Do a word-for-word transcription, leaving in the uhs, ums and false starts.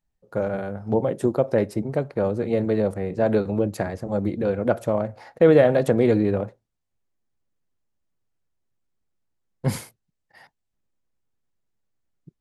ờ, bố mẹ chu cấp tài chính các kiểu, tự nhiên bây giờ phải ra đường bươn trải xong rồi bị đời nó đập cho ấy. Thế bây giờ em đã chuẩn bị được gì rồi?